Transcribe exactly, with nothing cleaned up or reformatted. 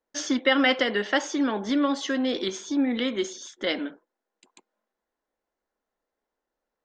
Ceci permettait de facilement dimensionner et simuler des systèmes.